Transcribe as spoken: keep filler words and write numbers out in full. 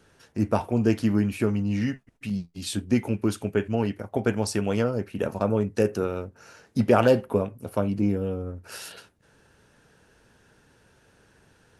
Et par contre, dès qu'il voit une fille en mini-jupe, il, il se décompose complètement, il perd complètement ses moyens, et puis il a vraiment une tête euh, hyper laide, quoi. Enfin, il est. euh,